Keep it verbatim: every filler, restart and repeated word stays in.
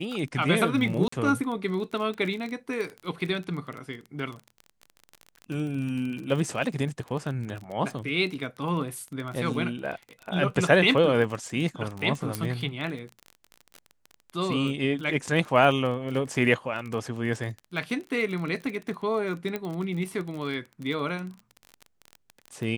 Sí, es que a pesar de mi gusto, así como que me gusta más Ocarina que este, objetivamente es mejor, así, de verdad. Los visuales que tiene este juego son hermosos. La estética, todo es demasiado el, bueno. La, Lo, empezar el templos, juego de por sí es como hermoso también. Son geniales. Todo, sí, la, extraño jugarlo, lo seguiría jugando si pudiese. La gente le molesta que este juego tiene como un inicio como de diez horas. Sí,